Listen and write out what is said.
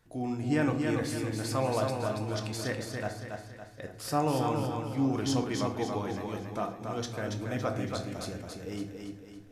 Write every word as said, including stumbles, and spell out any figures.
Kun hieno piirre siinä salolaista on myöskin se, että, että Salo on juuri sopivan kokoinen, jotta myöskään negatiiviset asiat ei